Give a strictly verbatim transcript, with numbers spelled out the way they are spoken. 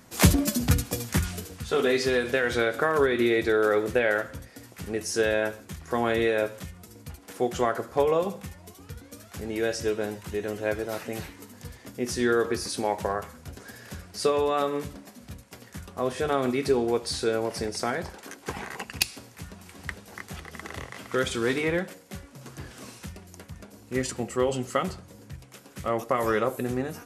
So there's a, there's a car radiator over there, and it's uh, from a uh, Volkswagen Polo. In the U S they don't, they don't have it, I think. It's Europe, it's a small car. So um, I'll show now in detail what's, uh, what's inside. First the radiator. Here's the controls in front. I'll power it up in a minute.